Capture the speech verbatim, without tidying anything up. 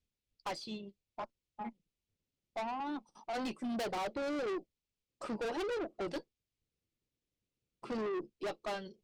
다시 아, 아니, 근데 나도 그거 해먹었거든? 그, 약간,